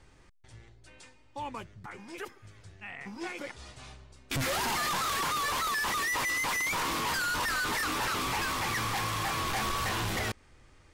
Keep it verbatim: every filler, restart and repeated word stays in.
Oh my...